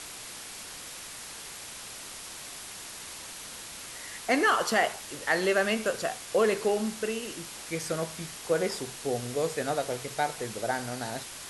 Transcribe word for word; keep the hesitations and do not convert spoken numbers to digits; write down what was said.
Eh no, cioè, allevamento, cioè, o le compri che sono piccole, suppongo, se no da qualche parte dovranno nascere.